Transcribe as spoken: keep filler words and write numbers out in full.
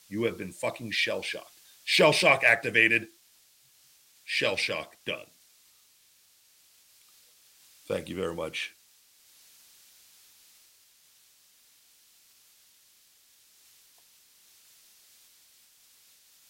You have been fucking shell-shocked. Shell shock activated. Shell shock done. Thank you very much.